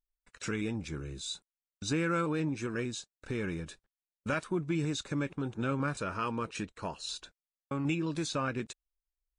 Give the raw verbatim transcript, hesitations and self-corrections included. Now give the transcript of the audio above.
Three injuries. Zero injuries, period. That would be his commitment no matter how much it cost. O'Neal decided.